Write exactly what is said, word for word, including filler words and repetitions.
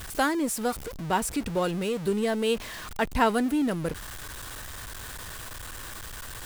پاکستان اس وقت باسکٹ بال میں دنیا میں اٹھاون ویں نمبر